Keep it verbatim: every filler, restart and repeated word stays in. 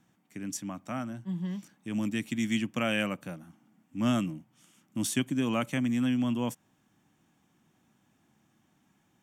querendo se matar, né? Uhum. Eu mandei aquele vídeo pra ela, cara. Mano, não sei o que deu lá, que a menina me mandou a